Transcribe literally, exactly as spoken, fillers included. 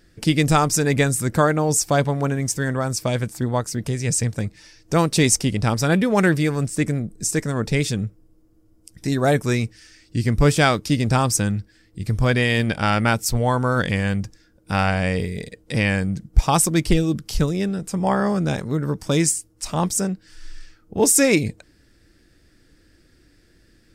Keegan Thompson against the Cardinals, five point one innings, three earned runs, five hits, three walks, three Ks. Yeah, same thing. Don't chase Keegan Thompson. I do wonder if you even stick in, stick in the rotation. Theoretically, you can push out Keegan Thompson. You can put in uh, Matt Swarmer and uh, and possibly Caleb Killian tomorrow, and that would replace Thompson. We'll see.